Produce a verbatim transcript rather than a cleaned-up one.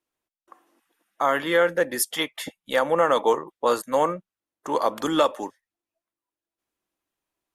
Earlier the district Yamunanagar was known to Abdullapur.